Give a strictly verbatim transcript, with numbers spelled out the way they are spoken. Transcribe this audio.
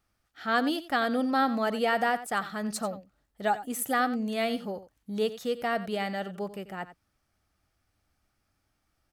हामी कानुनमा मर्यादा चाहन्छौँ र इस्लाम न्याय हो लेखिएका ब्यानर बोकेका